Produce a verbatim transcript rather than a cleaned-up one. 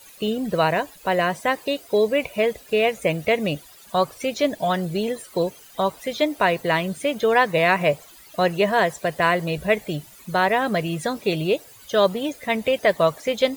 team द्वारा पलासा के Covid health care centre में ऑक्सीजन ऑन व्हील्स को ऑक्सीजन पाइपलाइन से जोड़ा गया है और यह अस्पताल में भर्ती बारह मरीजों के लिए चौबीस घंटे तक ऑक्सीजन